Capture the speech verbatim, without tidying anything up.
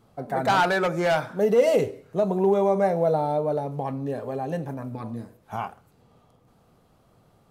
ไม่กล้าเลยหรอกเฮียไม่ดีแล้วมึงรู้ไหมว่าแม่งเวลาเวลาบอลเนี่ยเวลาเล่นพนันบอลเนี่ย